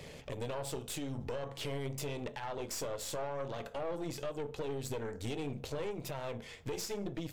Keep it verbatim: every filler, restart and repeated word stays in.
And then also too, Bub Carrington, Alex uh, Sarr, like all these other players that are getting playing time, they seem to be